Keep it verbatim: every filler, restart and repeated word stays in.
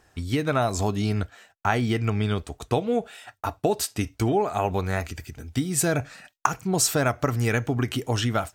jedenásť hodín aj jednu minútu k tomu a podtitul, alebo nejaký taký ten teaser, Atmosféra první republiky ožíva v